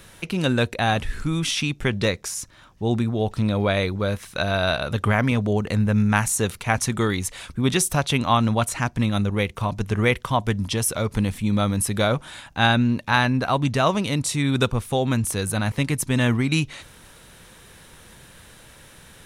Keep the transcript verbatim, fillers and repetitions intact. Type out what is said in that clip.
Taking a look at who she predicts will be walking away with uh, the Grammy Award in the massive categories. We were just touching on what's happening on the red carpet. The red carpet just opened a few moments ago. Um, and I'll be delving into the performances. And I think it's been a really